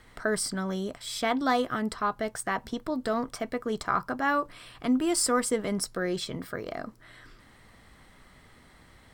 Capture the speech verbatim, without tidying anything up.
personally, shed light on topics that people don't typically talk about, and be a source of inspiration for you.